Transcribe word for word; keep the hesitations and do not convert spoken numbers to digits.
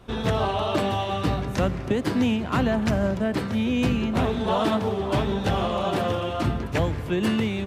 ثبتني على هذا الدين الله الله واغفر لي